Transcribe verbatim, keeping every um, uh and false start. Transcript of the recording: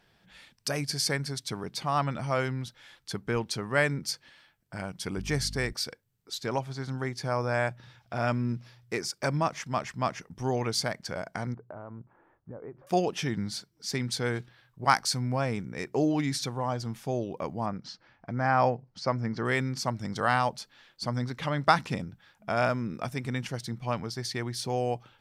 Data centers to retirement homes, to build to rent, uh, to logistics, still offices and retail there. Um, it's a much, much, much broader sector. And um, you know, it, fortunes seem to wax and wane. It all used to rise and fall at once. And now some things are in, some things are out, some things are coming back in. Um, I think an interesting point was this year we saw